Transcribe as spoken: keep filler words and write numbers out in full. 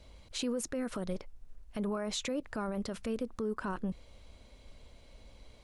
She was barefooted, and wore a straight garment of faded blue cotton.